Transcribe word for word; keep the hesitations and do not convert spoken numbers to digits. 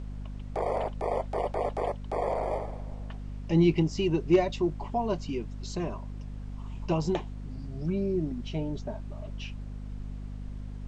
And you can see that the actual quality of the sound doesn't really change that much